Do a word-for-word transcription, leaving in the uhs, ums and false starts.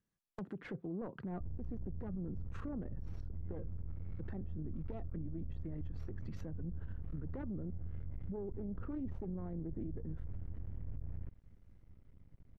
of the triple lock. Now, this is the government's promise that the pension that you get when you reach the age of sixty-seven from the government will increase in line with either